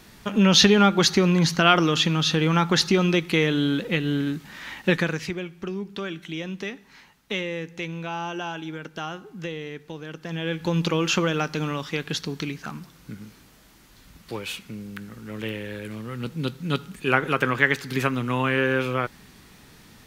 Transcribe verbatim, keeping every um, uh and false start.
No sería una cuestión de instalarlo, sino sería una cuestión de que el, el, el que recibe el producto, el cliente, eh, tenga la libertad de poder tener el control sobre la tecnología que está utilizando. Pues no le, no, no, no, no, la, la tecnología que está utilizando no es